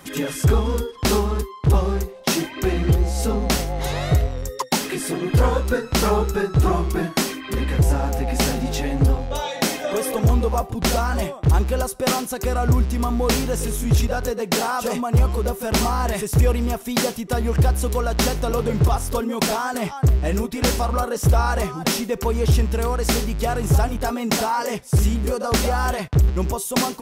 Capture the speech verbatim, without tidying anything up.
Ti ascolto e poi ci penso, che sono troppe, troppe, troppe le cazzate che stai dicendo. Questo mondo va a puttane, anche la speranza che era l'ultima a morire si è suicidata ed è grave. C'è un maniaco da fermare, se sfiori mia figlia ti taglio il cazzo con l'accetta e lo do in pasto al mio cane. È inutile farlo arrestare, uccide poi esce in tre ore se dichiara insanità mentale. Silvio da odiare, non posso manco